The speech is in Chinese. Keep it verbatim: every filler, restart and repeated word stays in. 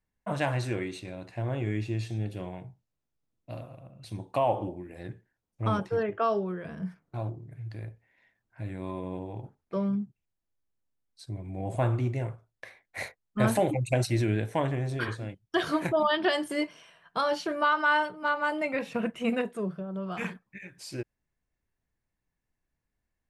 好像还是有一些啊，台湾有一些是那种呃什么告五人，不知道你啊，对，听过告五人，告五人，对，还有东什么魔幻力量，还有啊，凤凰传奇是不是？凤凰传奇是有上映，这个凤凰传奇，啊，是妈妈妈妈那个时候听的组合的吧？